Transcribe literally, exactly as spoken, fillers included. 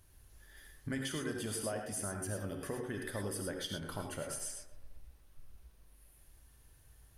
Make sure that your slide designs have an appropriate color selection and contrasts.